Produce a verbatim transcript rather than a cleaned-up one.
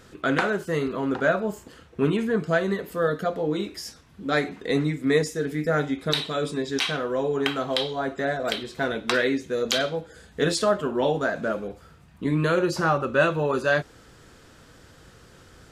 Another thing on the bevel, when you've been playing it for a couple weeks, like, and you've missed it a few times, you come close and it's just kind of rolled in the hole like that, like just kind of grazed the bevel, it'll start to roll that bevel. You notice how the bevel is actually